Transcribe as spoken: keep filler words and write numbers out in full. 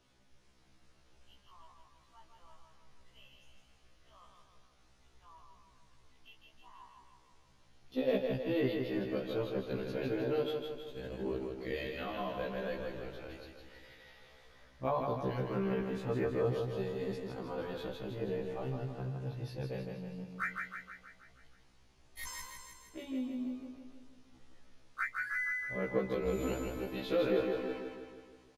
Che, hey, ¿qué pasó? ¿Que tenés menos? Seguro que no, me da igual cosa. Vamos a continuar con el episodio dos de esta maravillosa serie de Final Fantasy siete. A ver cuánto nos dura nuestro episodio.